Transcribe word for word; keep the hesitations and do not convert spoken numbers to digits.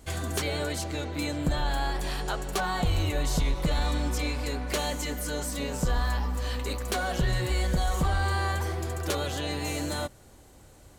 Девочка пьяна, а по ее щекам тихо катится слеза. И кто же виноват? Кто же виноват?